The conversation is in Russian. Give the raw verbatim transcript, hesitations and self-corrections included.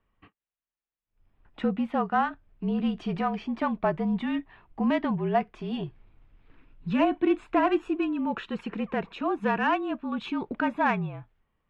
조비서가 미리 지정 신청받은 줄 꿈에도 몰랐지. Я и представить себе не мог, что секретарь Чо заранее получил указание.